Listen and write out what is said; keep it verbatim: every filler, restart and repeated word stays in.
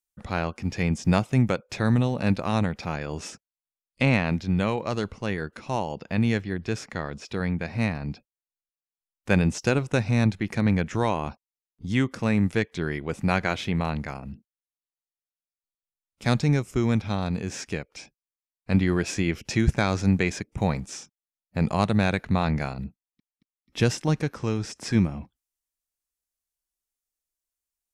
pile contains nothing but terminal and honor tiles, and no other player called any of your discards during the hand, then instead of the hand becoming a draw, you claim victory with Nagashi Mangan. Counting of Fu and Han is skipped, and you receive two thousand basic points, an automatic Mangan, just like a closed sumo.